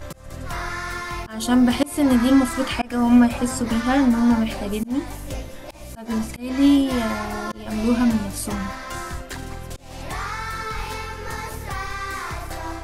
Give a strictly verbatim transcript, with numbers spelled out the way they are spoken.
عشان بحس ان دي المفروض حاجة هما يحسوا بيها ان هما محتاجيني، فبالتالي يعملوها من نفسهم.